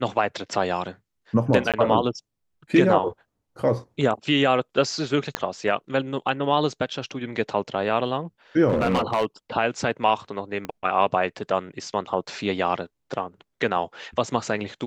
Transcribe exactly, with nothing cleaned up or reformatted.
noch weitere zwei Jahre. Nochmal Denn ein zwei. normales, Vier Jahre. genau, Krass. ja, vier Jahre, das ist wirklich krass, ja. Weil no- ein normales Bachelorstudium geht halt drei Jahre lang. Ja, Und wenn ja. man halt Teilzeit macht und noch nebenbei arbeitet, dann ist man halt vier Jahre dran. Genau. Was machst eigentlich du